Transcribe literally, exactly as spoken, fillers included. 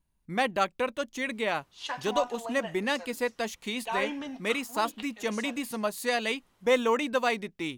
ਮੈਂ ਡਾਕਟਰ ਤੋਂ ਚਿੜ ਗਿਆ ਜਦੋਂ ਉਸਨੇ ਬਿਨਾਂ ਕਿਸੇ ਤਸ਼ਖ਼ੀਸ ਦੇ ਮੇਰੀ ਸੱਸ ਦੀ ਚਮੜੀ ਦੀ ਸਮੱਸਿਆ ਲਈ ਬੇਲੋੜੀ ਦਵਾਈ ਦਿੱਤੀ।